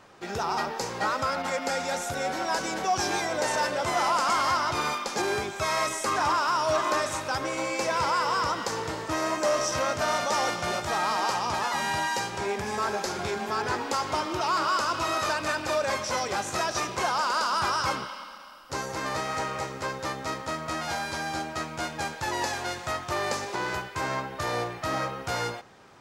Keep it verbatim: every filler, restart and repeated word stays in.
La mangia è meglio stella d'into cielo sanno fa. Ui festa, ui festa mia, tu non ce la voglio fa. Che mano, che mano a ma ballare, portando amore e gioia a sta città.